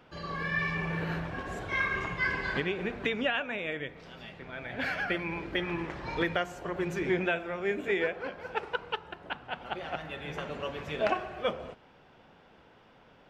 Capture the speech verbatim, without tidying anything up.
Ini ini timnya aneh ya ini. Aneh. Tim aneh. Tim tim lintas provinsi. Lintas provinsi ya. Tapi akan jadi satu provinsi lah. Loh.